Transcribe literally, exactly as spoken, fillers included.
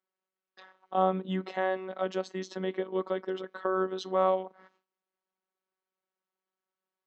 Um, you can adjust these to make it look like there's a curve as well.